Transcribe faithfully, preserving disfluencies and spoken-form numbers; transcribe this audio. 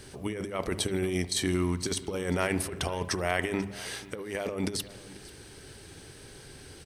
We had the opportunity to display a nine-foot-tall dragon that we had on display.